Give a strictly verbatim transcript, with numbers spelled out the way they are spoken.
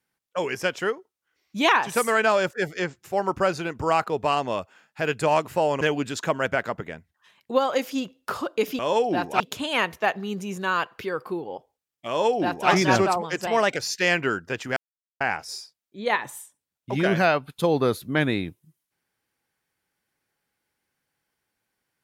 Oh, is that true? Yes. So tell me right now, if, if if former President Barack Obama had a dog fall and it would just come right back up again. Well, if he could, if he, oh, that's, he can't, that means he's not pure cool. Oh, that's all, I see. That's so it's, it's more like a standard that you have to pass. Yes. Okay. You have told us many